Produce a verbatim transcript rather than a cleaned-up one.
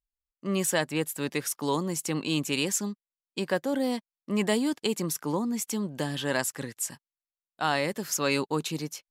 не соответствует их склонностям и интересам, и которая не дает этим склонностям даже раскрыться. А это, в свою очередь,